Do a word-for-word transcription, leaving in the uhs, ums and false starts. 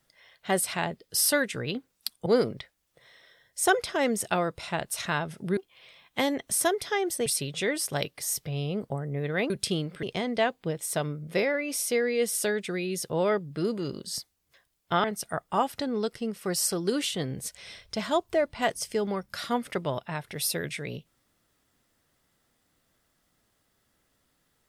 has had surgery, a wound. Sometimes our pets have routine, and sometimes the procedures like spaying or neutering routine end up with some very serious surgeries or boo-boos. Parents are often looking for solutions to help their pets feel more comfortable after surgery.